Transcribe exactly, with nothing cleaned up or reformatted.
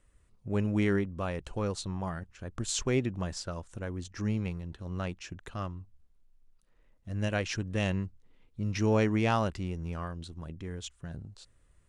When wearied by a toilsome march, I persuaded myself that I was dreaming until night should come, and that I should then enjoy reality in the arms of my dearest friends.